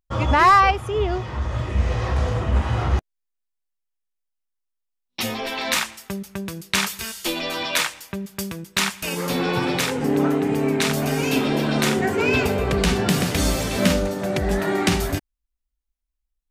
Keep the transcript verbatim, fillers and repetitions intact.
Bye! See you!